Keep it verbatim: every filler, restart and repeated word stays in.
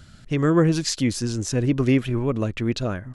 He murmured his excuses and said he believed he would like to retire.